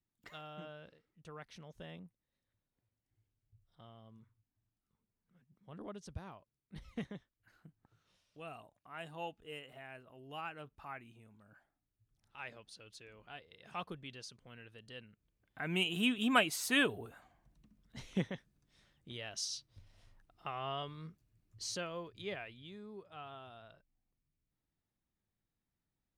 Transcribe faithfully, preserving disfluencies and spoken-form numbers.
uh, directional thing. Um, I wonder what it's about. Well, I hope it has a lot of potty humor. I hope so too. I, Huck would be disappointed if it didn't. I mean, he he might sue. Yes. Um. So yeah, you uh.